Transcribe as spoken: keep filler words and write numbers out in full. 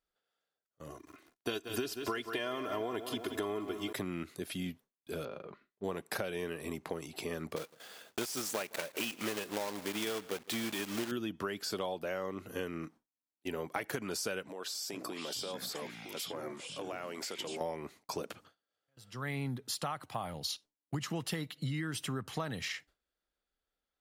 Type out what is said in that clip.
Um, the, this breakdown, I want to keep it going, but you can, if you uh, want to cut in at any point, you can. But this is like an eight-minute long video, but dude, it literally breaks it all down, and you know, I couldn't have said it more succinctly myself, so that's why I'm allowing such a long clip. Has drained stockpiles, which will take years to replenish.